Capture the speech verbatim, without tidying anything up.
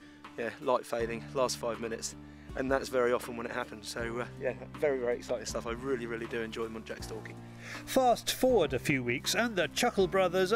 Yeah, light fading, last five minutes, and that's very often when it happens. So uh, yeah, very, very exciting stuff. I really, really do enjoy muntjac stalking. Fast forward a few weeks and the Chuckle Brothers